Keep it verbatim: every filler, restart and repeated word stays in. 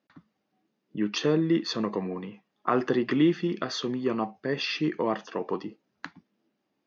Gli uccelli sono comuni, altri glifi assomigliano a pesci o artropodi.